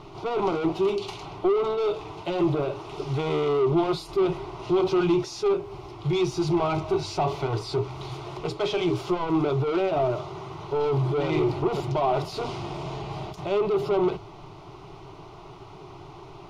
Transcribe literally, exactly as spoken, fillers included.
permanently all and the worst water leaks these smart suffers, especially from the rear of the roof bars and from